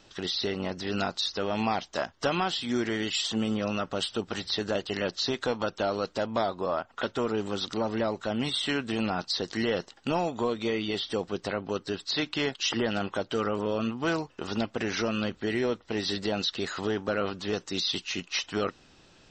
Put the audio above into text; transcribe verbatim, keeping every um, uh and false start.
воскресенья двенадцатого марта. Тамас Юрьевич сменил на посту председателя ЦИКа Батала Табагуа, который возглавлял комиссию двенадцать лет. Но у Гогия есть опыт работы в ЦИКе, членом которого он был в напряженный период президентских выборов две тысячи четвёртого года.